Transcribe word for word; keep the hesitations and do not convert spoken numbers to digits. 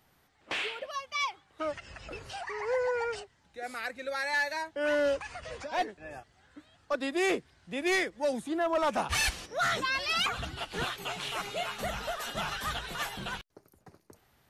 झूठ बोलते क्या मार खिलवाने आएगा? ओ दीदी दीदी वो उसी ने बोला था।